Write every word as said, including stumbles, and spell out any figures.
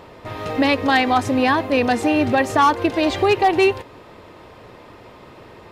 महकमा मौसमियात ने मजीद बरसात की पेशगोई कर दी।